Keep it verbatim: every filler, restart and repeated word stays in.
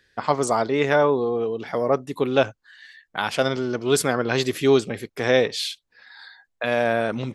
نحافظ عليها و- والحوارات دي كلها، عشان البوليس ما يعملهاش ديفيوز، ما يفكهاش. آه